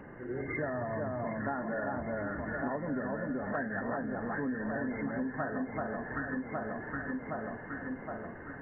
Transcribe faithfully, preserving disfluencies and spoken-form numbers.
向广大的劳动者们拜年了，祝你们新春快乐，快乐，新春快乐，新春快乐，新春快乐。